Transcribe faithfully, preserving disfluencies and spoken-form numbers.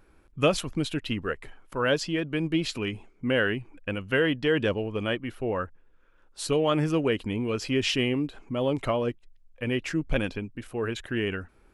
Thus with Mister Tebrick, for as he had been beastly, merry, and a very daredevil the night before, so on his awakening was he ashamed, melancholic, and a true penitent before his Creator.